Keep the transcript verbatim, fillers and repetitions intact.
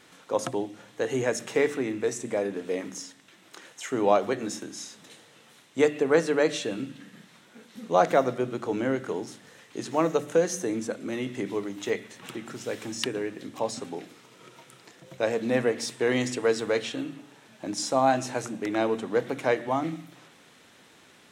Gospel that he has carefully investigated events through eyewitnesses. Yet the resurrection, like other biblical miracles, is one of the first things that many people reject because they consider it impossible. They have never experienced a resurrection, and science hasn't been able to replicate one.